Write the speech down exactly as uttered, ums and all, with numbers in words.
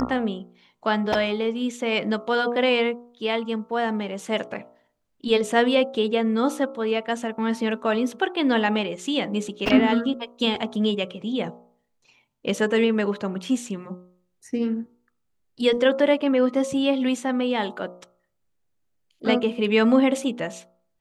a mí cuando él le dice, no puedo creer que alguien pueda merecerte. Y él sabía que ella no se podía casar con el señor Collins porque no la merecía, ni siquiera era Ujú. alguien a quien, a quien ella quería. Eso también me gustó muchísimo. Sí. Y otra autora que me gusta así es Louisa May Alcott, la que Ok. escribió Mujercitas.